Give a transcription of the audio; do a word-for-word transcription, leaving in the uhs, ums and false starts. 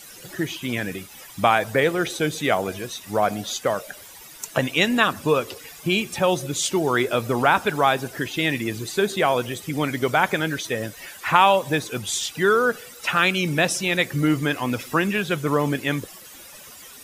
Christianity by Baylor sociologist Rodney Stark. And in that book, he tells the story of the rapid rise of Christianity. As a sociologist, he wanted to go back and understand how this obscure, tiny, messianic movement on the fringes of the Roman Empire